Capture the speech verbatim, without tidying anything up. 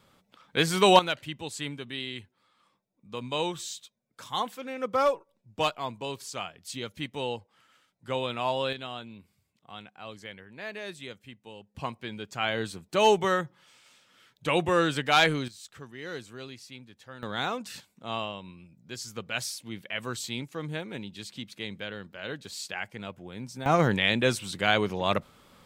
This is the one that people seem to be the most confident about, but on both sides. You have people going all in on on Alexander Hernandez. You have people pumping the tires of Dober. Dober is a guy whose career has really seemed to turn around. Um, this is the best we've ever seen from him, and he just keeps getting better and better, just stacking up wins now. Hernandez was a guy with a lot of